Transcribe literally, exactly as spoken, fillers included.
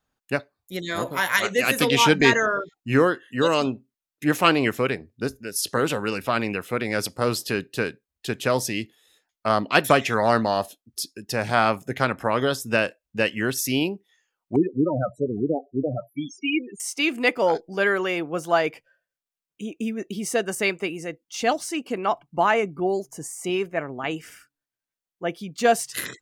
Yeah. You know, okay. I, I, this I is think a you lot should better. Be. You're, you're on, you're finding your footing. This, the Spurs are really finding their footing as opposed to, to, to Chelsea. Um, I'd bite your arm off t- to have the kind of progress that, that you're seeing. We, we don't have footing. We don't, we don't have feet. Steve, Steve Nicol literally was like, he, he, he said the same thing. He said, Chelsea cannot buy a goal to save their life. Like he just,